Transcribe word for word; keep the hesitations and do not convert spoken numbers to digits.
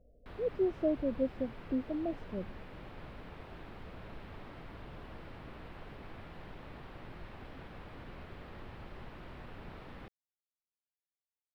What do you say to a dish of beef and mustard?